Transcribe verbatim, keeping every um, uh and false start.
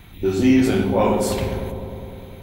Disease in quotes.